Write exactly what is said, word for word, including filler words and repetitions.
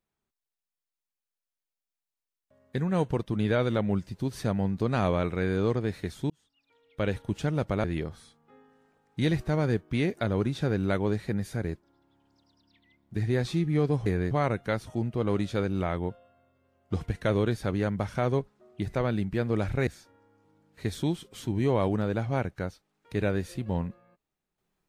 En una oportunidad la multitud se amontonaba alrededor de Jesús para escuchar la palabra de Dios, y él estaba de pie a la orilla del lago de Genesaret. Desde allí vio dos barcas junto a la orilla del lago. Los pescadores habían bajado y estaban limpiando las redes. Jesús subió a una de las barcas, que era de Simón,